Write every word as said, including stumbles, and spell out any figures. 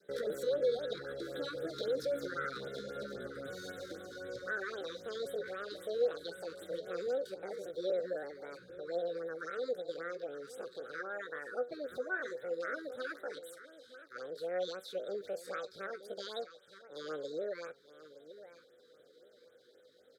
看级别的 Comprehensions Live. Alright, our thanks and gratitude, I guess that's redundant, to those of you who have uh, waited on the line to get on during the second hour of our open forum for non-Catholics. I'm Jerry Esther in for Site Help today, and you, uh,